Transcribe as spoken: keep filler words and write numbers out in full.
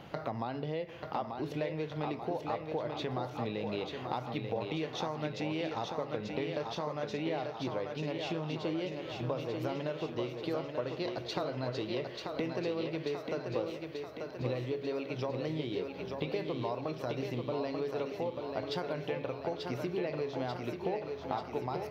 Command है, आप उस लैंग्वेज में लिखो, आपको अच्छे मार्क्स मिलेंगे। आपकी बॉडी अच्छा होना चाहिए, आपका कंटेंट अच्छा होना चाहिए, आपकी राइटिंग अच्छी होनी चाहिए। बस एग्जामिनर को देख के और पढ़ के अच्छा लगना चाहिए। टेंथ लेवल के बेस तक, बस ग्रेजुएट लेवल की जॉब नहीं है ये, ठीक है। तो नॉर्मल सादी सिंपल लैंग्वेज रखो, अच्छा कंटेंट रखो, किसी भी लैंग्वेज में आप लिखो, आपको मार्क्स